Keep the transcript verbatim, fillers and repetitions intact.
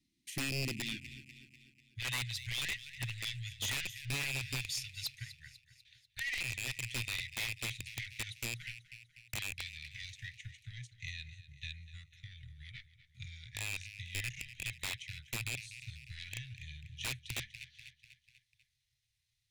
Fun to be. My name is Brian, and along with Jeff, we are the hosts of this program. Hey, welcome to the Bible Questions Podcast program, held by the Highland Street Church Christ in Denver, Colorado. Uh, as usual, I've got your co-hosts, Brian and Jeff today.